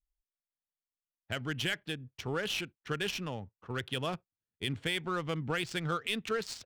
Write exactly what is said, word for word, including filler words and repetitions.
have rejected traditional curricula in favor of embracing her interests